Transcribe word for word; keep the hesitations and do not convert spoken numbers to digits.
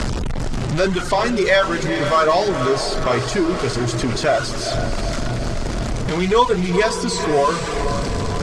And then to find the average, we divide all of this by two, because there's two tests. And we know that he has to score